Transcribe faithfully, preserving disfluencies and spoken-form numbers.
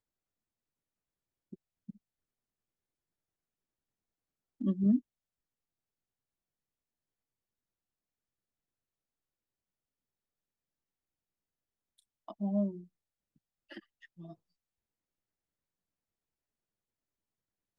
Mhm. Oh, je vois.